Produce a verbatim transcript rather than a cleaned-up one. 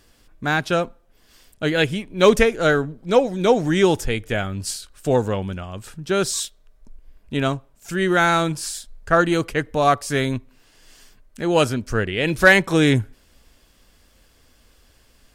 matchup. Like, like he no take or no no real takedowns for Romanov. Just, you know, three rounds, cardio kickboxing. It wasn't pretty. And frankly,